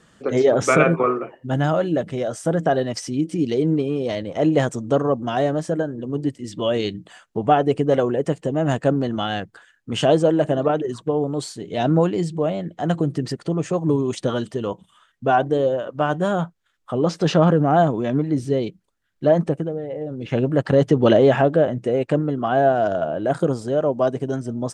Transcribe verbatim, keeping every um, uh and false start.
ده هي اثرت. استقبلك ولا؟ ما انا هقول لك، هي اثرت على نفسيتي، لان ايه يعني، قال لي هتتدرب معايا مثلا لمده اسبوعين، وبعد كده لو لقيتك تمام هكمل معاك. مش عايز اقول لك، انا بعد اسبوع ونص يا عم قول اسبوعين، انا كنت مسكت له شغل واشتغلت له. بعد بعدها خلصت شهر معاه ويعمل لي ازاي؟ لا انت كده بقى ايه، مش هجيب لك راتب ولا اي حاجه، انت ايه كمل معايا لاخر الزياره وبعد كده انزل مصر.